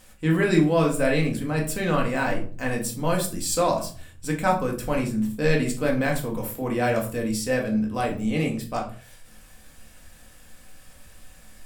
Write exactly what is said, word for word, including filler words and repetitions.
It really was that innings. We made two ninety-eight, and it's mostly sauce. There's a couple of twenties and thirties. Glenn Maxwell got forty-eight off thirty-seven late in the innings, but